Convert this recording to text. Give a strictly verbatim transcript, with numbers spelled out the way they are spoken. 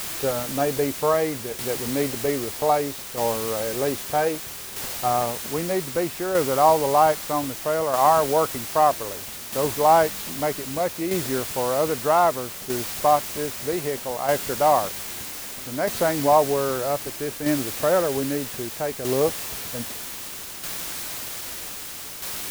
uh, may be frayed that, that would need to be replaced or uh, at least taped. Uh, we need to be sure that all the lights on the trailer are working properly. Those lights make it much easier for other drivers to spot this vehicle after dark. The next thing, while we're up at this end of the trailer, we need to take a look and